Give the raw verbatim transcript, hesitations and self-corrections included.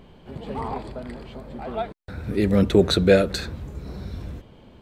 Everyone talks about